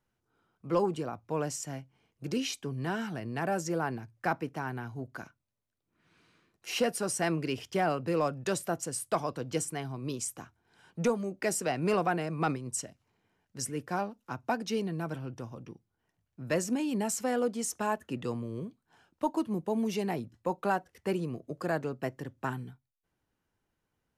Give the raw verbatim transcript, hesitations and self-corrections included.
Bloudila po lese, když tu náhle narazila na kapitána Hooka. Vše, co jsem kdy chtěl, bylo dostat se z tohoto děsného místa. Domů ke své milované mamince. Vzlikal a pak Jane navrhl dohodu. Vezme ji na své lodi zpátky domů, pokud mu pomůže najít poklad, který mu ukradl Petr Pan.